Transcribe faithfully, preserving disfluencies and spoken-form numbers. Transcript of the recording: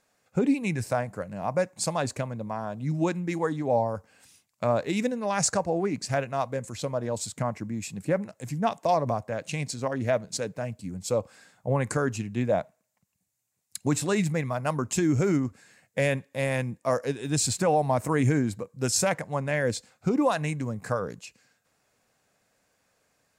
Who do you need to thank right now? I bet somebody's coming to mind. You wouldn't be where you are, uh, even in the last couple of weeks, had it not been for somebody else's contribution. If you haven't, if you've not thought about that, chances are you haven't said thank you. And so I want to encourage you to do that. Which leads me to my number two who, and and or this is still on my three who's, but the second one there is, who do I need to encourage?